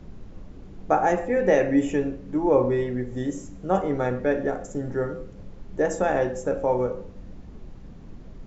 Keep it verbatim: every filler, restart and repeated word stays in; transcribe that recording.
but I feel that we should do away with this not in my backyard syndrome that's why I stepped forward